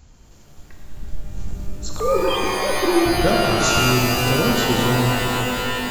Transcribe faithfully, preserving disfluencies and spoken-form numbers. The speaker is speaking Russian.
скрытая. Пятая серия, второй сезон.